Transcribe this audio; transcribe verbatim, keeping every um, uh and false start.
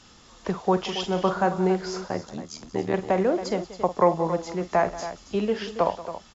Ты хочешь на выходных сходить на вертолете попробовать летать или что?